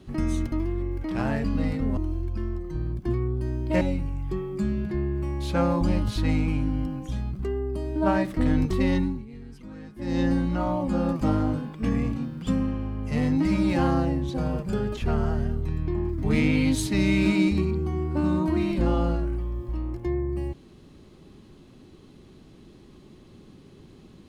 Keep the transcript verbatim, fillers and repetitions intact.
tightly wound day. So it seems life continues within all of our dreams. In the eyes of a child, we see who we are.